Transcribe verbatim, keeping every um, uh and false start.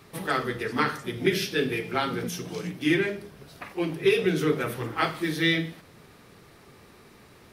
Aufgabe gemacht, die Missstände im Lande zu korrigieren und ebenso davon abgesehen,